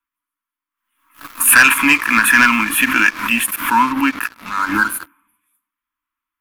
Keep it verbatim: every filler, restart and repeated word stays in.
Selznick nació en el municipio de East Brunswick, Nueva Jersey.